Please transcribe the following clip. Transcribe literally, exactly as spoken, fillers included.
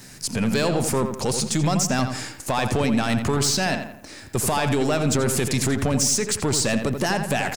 It's been available for close to two months now, five point nine percent. The five to elevens are at fifty-three point six percent, but that vaccine